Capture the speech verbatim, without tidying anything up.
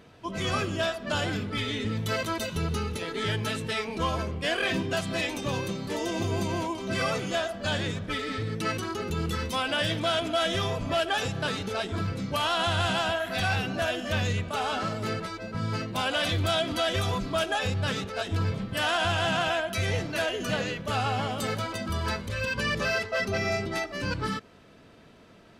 Que hoy hasta el fin, que bienes tengo, que rentas tengo, uh, que hoy hasta el fin. Manay mamayo, manay taytayo, wakanay aypa. Manay mamayo, manay taytayo, yakinay aypa.